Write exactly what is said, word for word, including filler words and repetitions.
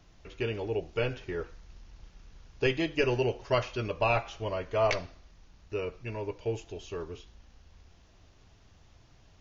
It's getting a little bent here. They did get a little crushed in the box when I got them, the, you know, the Postal Service.